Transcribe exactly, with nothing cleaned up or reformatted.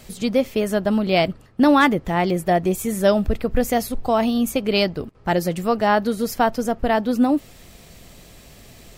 de defesa da mulher. Não há detalhes da decisão porque o processo corre em segredo. Para os advogados, os fatos apurados não